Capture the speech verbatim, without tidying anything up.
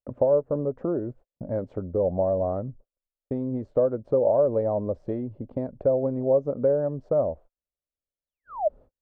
"Far from the truth," answered Bill Marline. "Seeing he started so early on the sea, he can't tell when he wasn't there himself."